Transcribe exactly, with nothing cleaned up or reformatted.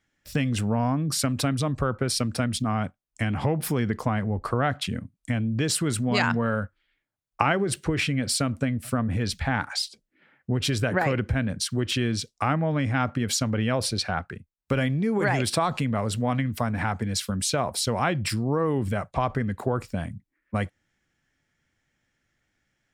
things wrong, sometimes on purpose, sometimes not. And hopefully the client will correct you. And this was one yeah. where I was pushing at something from his past, which is that right. codependence, which is I'm only happy if somebody else is happy. But I knew what right. he was talking about was wanting to find the happiness for himself. So I drove that popping the cork thing. Like,